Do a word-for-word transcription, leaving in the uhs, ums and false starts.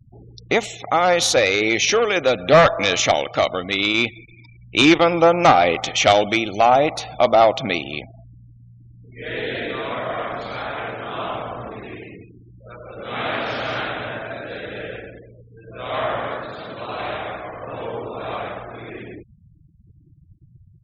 If I say, surely the darkness shall cover me, even the night shall be light about me. Yea, dark side not for thee, but the night shine at the day. The darkness and light are both like thee.